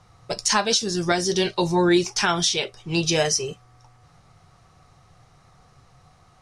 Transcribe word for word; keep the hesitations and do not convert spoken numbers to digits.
McTavish was a resident of Voorhees Township, New Jersey.